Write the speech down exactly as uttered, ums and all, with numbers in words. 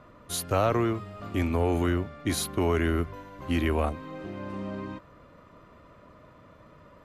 старую и новую историю Ереван.